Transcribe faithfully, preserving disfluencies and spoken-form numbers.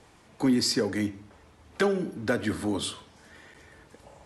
conheci alguém tão dadivoso.